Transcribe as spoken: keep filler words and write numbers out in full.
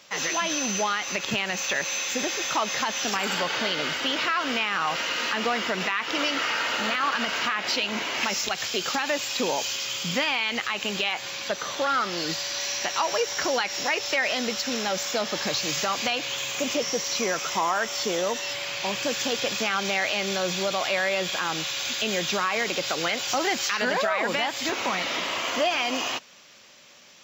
That's why you want the canister. So this is called customizable cleaning. See how now I'm going from vacuuming, now I'm attaching my Flexi Crevice tool. Then I can get the crumbs that always collect right there in between those sofa cushions, don't they? You can take this to your car too. Also take it down there in those little areas um, in your dryer to get the lint oh, that's out true. of the dryer bit. That's a good point. Then